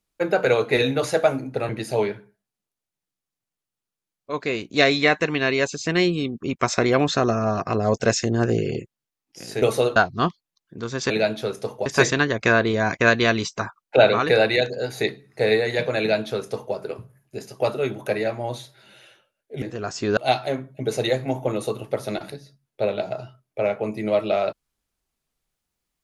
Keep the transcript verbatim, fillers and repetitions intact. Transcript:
Cuenta, pero que él no sepan, pero empieza a huir. Ok, y ahí ya terminaría esa escena y, y pasaríamos a la, a la otra escena de, eh, Sí. de Los otros- verdad, ¿no? Entonces el gancho de estos cuatro. esta Sí, escena ya quedaría, quedaría lista, claro, ¿vale? quedaría, eh, sí, quedaría ya con el gancho de estos cuatro. De estos cuatro y buscaríamos. De el- la ciudad. ah, em- empezaríamos con los otros personajes para, la, para continuar la,